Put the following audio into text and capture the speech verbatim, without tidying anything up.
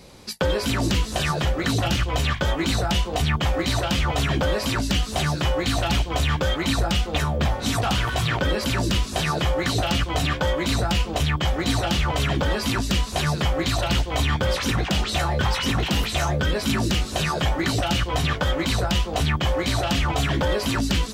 Listen, recycle, recycle, recycle. Listen, recycle, recycle. Stop. Listen, recycle, recycle, recycle. Listen, recycle, recycle. Listen, recycle, recycle, recycle. Listen.